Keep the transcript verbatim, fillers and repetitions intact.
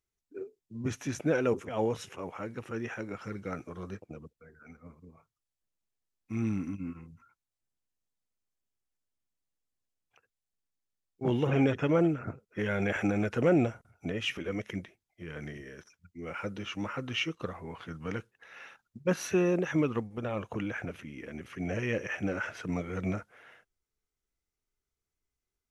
باستثناء لو في عواصف او حاجه، فدي حاجه خارجه عن ارادتنا بقى يعني. اه. امم. والله نتمنى، يعني احنا نتمنى نعيش في الاماكن دي يعني. ما حدش ما حدش يكره، واخد بالك. بس نحمد ربنا على كل اللي احنا فيه، يعني في النهايه احنا احسن من غيرنا.